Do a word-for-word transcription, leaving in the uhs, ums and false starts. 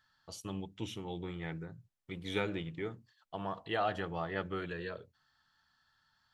Aslında mutlusun olduğun yerde ve güzel de gidiyor. Ama ya acaba ya böyle ya